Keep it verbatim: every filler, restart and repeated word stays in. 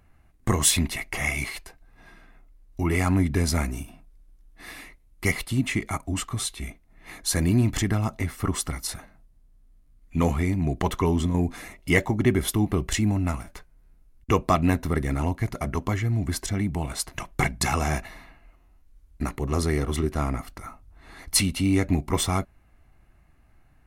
Prosím tě, Kejcht. Uliam jde za ní. Ke chtíči a úzkosti se nyní přidala i frustrace. Nohy mu podklouznou, jako kdyby vstoupil přímo na led. Dopadne tvrdě na loket a do paže mu vystřelí bolest. Do prdele! Na podlaze je rozlitá nafta. Cítí, jak mu prosák